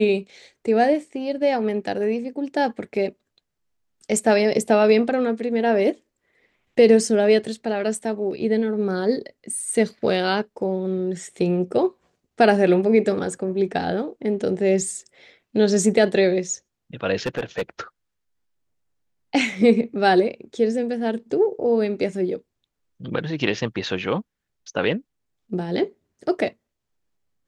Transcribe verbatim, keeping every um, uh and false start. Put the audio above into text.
Sí, te iba a decir de aumentar de dificultad porque estaba bien, estaba bien para una primera vez, pero solo había tres palabras tabú y de normal se juega con cinco para hacerlo un poquito más complicado. Entonces, no sé si te atreves. Me parece perfecto. Vale, ¿quieres empezar tú o empiezo yo? Bueno, si quieres empiezo yo. ¿Está bien? Vale, ok.